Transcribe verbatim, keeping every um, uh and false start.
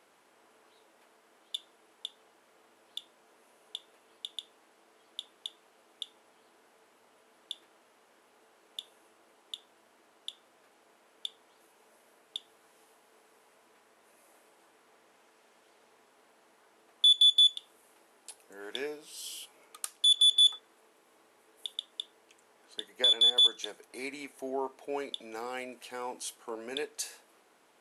There it is. Looks like you got an average of eighty-four point nine counts per minute.